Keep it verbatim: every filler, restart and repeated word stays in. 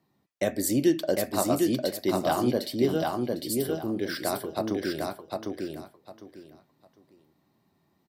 Er besiedelt als er Parasit als den Darm der Tiere, Darm der Tiere und ist stark pathogen.